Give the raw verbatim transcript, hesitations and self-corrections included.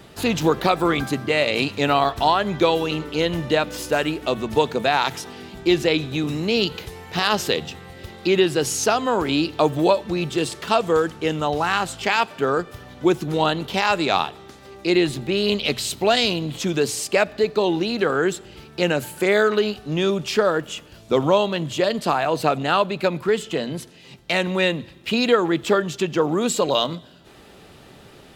The message we're covering today in our ongoing in-depth study of the book of Acts is a unique passage. It is a summary of what we just covered in the last chapter with one caveat. It is being explained to the skeptical leaders in a fairly new church. The Roman Gentiles have now become Christians, and when Peter returns to Jerusalem,